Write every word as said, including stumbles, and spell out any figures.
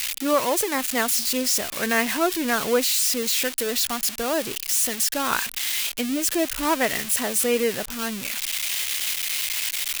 You are old enough now to do so, and I hope do not wish to shirk the responsibility, since God, in His good providence, has laid it upon you.